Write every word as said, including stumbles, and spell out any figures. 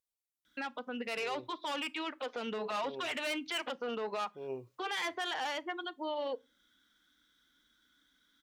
ना पसंद करेगा, उसको सॉलिट्यूड पसंद होगा, उसको एडवेंचर पसंद होगा, उसको ना ऐसा ऐसे मतलब वो